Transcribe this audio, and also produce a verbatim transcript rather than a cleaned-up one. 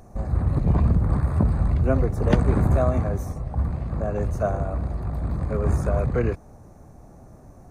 Remember today he was telling us that it's uh, it was uh, British.